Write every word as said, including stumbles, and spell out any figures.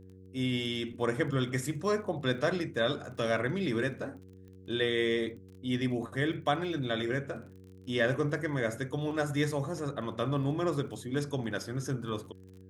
Y, por ejemplo, el que sí puede completar, literal, te agarré mi libreta le, y dibujé el panel en la libreta y haz de cuenta que me gasté como unas diez hojas anotando números de posibles combinaciones entre los